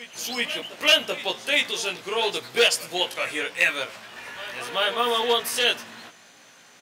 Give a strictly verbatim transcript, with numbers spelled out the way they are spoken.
Sweet plant the potatoes and grow the best vodka here ever. As my mama once said,